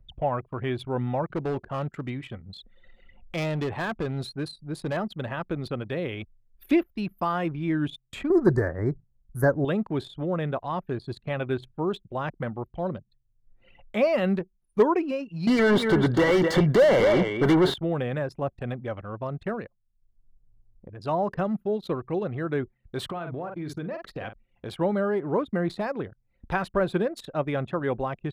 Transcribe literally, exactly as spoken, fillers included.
Park for his remarkable contributions. And it happens, this, this announcement happens on a day, fifty-five years to the day that Link was sworn into office as Canada's first black member of Parliament. And thirty-eight years to the day today that he was sworn in as Lieutenant Governor of Ontario. It has all come full circle, and here to describe what is the next step is Rosemary, Rosemary Sadlier, past president of the Ontario Black History